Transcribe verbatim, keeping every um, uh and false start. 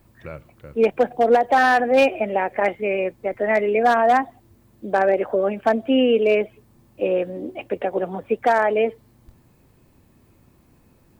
Claro, claro. Y después por la tarde, en la calle peatonal elevada, va a haber juegos infantiles, eh, espectáculos musicales.